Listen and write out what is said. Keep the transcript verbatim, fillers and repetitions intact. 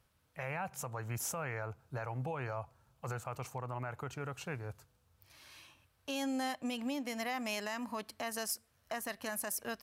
Eljátsza vagy visszaél, lerombolja az ötvenhatos forradalom erkölcsi örökségét? Én még mindig remélem, hogy ez az ezerkilencszázötven